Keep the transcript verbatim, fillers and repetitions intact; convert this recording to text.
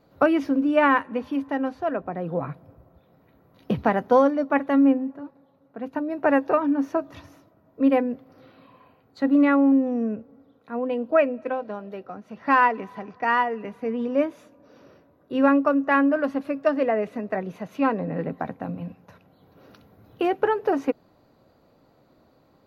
Hoy es un día de fiesta no solo para Aigua, es para todo el departamento, pero es también para todos nosotros. Miren, yo vine a un, a un encuentro donde concejales, alcaldes, ediles iban contando los efectos de la descentralización en el departamento. Y de pronto se